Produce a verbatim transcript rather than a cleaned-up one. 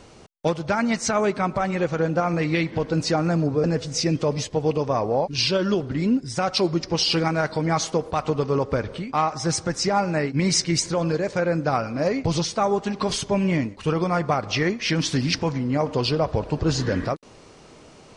Oddanie całej kampanii referendalnej jej potencjalnemu beneficjentowi spowodowało, że Lublin zaczął być postrzegany jako miasto patodeweloperki, a ze specjalnej miejskiej strony referendalnej pozostało tylko wspomnienie, którego najbardziej się wstydzić powinni autorzy raportu prezydenta.